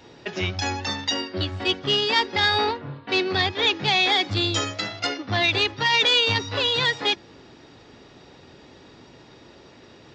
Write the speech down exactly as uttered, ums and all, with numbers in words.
जी किसकी अदाओं पे मर गया जी, बड़ी बड़ी अखियों से